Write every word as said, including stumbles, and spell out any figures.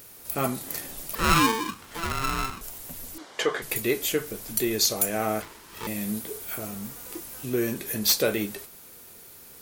Um, took a cadetship at the D S I R and um, learned and studied